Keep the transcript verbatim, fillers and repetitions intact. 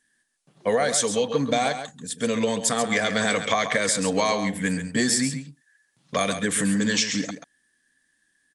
All right, so welcome back. It's been a long time. We haven't had a podcast in a while. We've been busy, a lot of different ministry